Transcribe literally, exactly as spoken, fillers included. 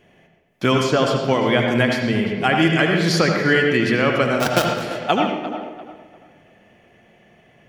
Build self-support. We got the next meme. I need, I need to just like create these, you know. But uh, I would.